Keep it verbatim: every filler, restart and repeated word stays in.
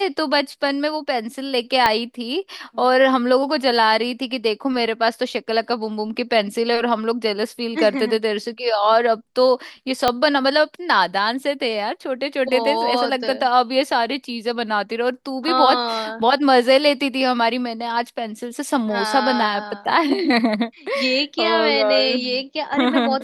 तो बचपन में वो पेंसिल लेके आई थी और हम लोगों को जला रही थी कि देखो मेरे पास तो शक्लका बुम बुम की पेंसिल है, और हम लोग जेलस फील करते थे तेरे से कि और अब तो ये सब बना, मतलब अपने नादान से थे यार, छोटे छोटे थे, ऐसा बहुत। लगता था अब ये सारी चीजें बनाती रहो। और तू भी बहुत हाँ बहुत मजे लेती थी हमारी। मैंने आज पेंसिल से समोसा बनाया, पता हाँ, है? ये किया ओह मैंने, गॉड। ये क्या, अरे मैं बहुत